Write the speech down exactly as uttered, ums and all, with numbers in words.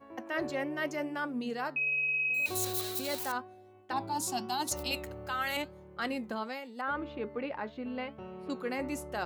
आतां जेन्ना जेन्ना मीरा येता ताका सदांच एक काळें आनी धवें लांब शेपडी आशिल्लें सुकणें दिसता.